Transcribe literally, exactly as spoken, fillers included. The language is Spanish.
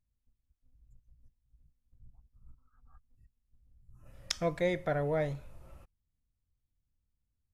Ok, Paraguay.